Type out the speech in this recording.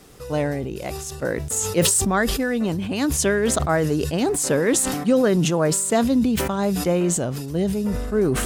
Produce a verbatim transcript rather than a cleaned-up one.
clarity experts. If smart hearing enhancers are the answers, you'll enjoy seventy-five days of living proof